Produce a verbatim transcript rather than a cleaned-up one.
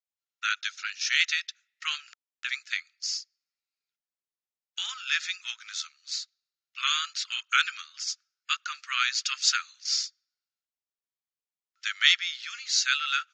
that differentiate it from living things. All living organisms, plants or animals, are comprised of cells. They may be unicellular